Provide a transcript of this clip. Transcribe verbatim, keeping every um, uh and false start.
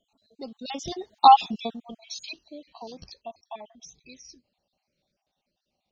The blazon of the municipal coat of arms is